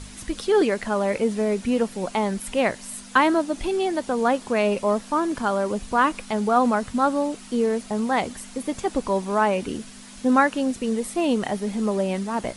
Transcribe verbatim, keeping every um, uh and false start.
This peculiar color is very beautiful and scarce. I am of opinion that the light gray or fawn color with black and well-marked muzzle, ears, and legs is the typical variety, the markings being the same as the Himalayan rabbit.